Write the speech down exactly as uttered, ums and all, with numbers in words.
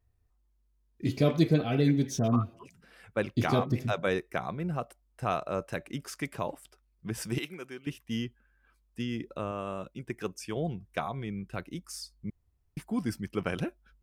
Ich glaube, die können alle irgendwie zusammen. Weil ich Garmin, glaub, äh, weil Garmin hat Ta- äh, Tag X gekauft, weswegen natürlich die, die äh, Integration Garmin Tag X gut ist mittlerweile.